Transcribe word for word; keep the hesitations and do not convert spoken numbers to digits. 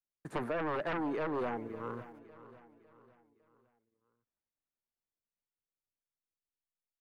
بتتظاهر قوي قوي يعني آه.